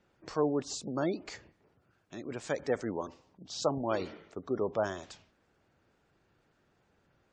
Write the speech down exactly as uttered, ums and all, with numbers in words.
emperor would make, and it would affect everyone in some way, for good or bad.